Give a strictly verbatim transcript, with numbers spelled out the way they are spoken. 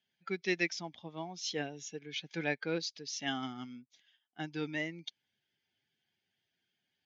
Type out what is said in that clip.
Côté d'Aix-en-Provence, il y a c'est le château Lacoste, c'est un, mmh, un domaine